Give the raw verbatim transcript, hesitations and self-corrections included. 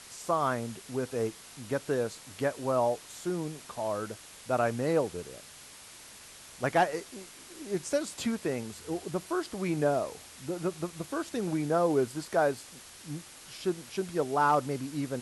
signed with a, get this, get well soon card that I mailed it in. Like, I, it, it says two things. The first we know. The, the, the first thing we know is this guy's shouldn't, shouldn't be allowed maybe even